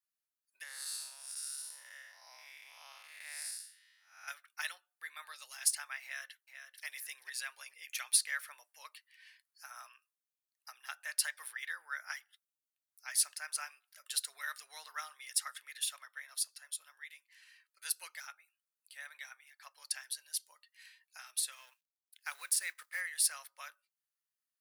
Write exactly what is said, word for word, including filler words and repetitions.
I, I don't remember the last time I had had anything resembling a jump scare from a book. Um, I'm not that type of reader where I, I sometimes I'm, I'm just aware of the world around me. It's hard for me to shut my brain off sometimes when I'm reading. But this book got me. Kevin got me a couple of times in this book. Um, so I would say prepare yourself, but